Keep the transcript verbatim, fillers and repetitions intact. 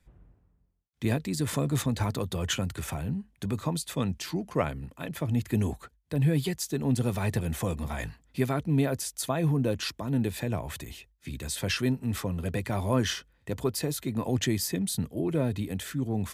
Dir hat diese Folge von Tatort Deutschland gefallen? Du bekommst von True Crime einfach nicht genug. Dann hör jetzt in unsere weiteren Folgen rein. Hier warten mehr als zweihundert spannende Fälle auf dich, wie das Verschwinden von Rebecca Reusch, der Prozess gegen O J Simpson oder die Entführung